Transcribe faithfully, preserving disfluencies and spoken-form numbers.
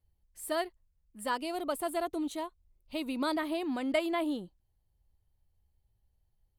Sir, जागेवर बसा जरा तुमच्या. हे विमान आहे, मंडई नाही!